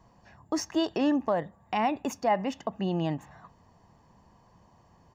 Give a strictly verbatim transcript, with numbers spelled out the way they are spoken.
उसके इल्म पर एंड इस्टेब्लिश्ड ओपिनियंस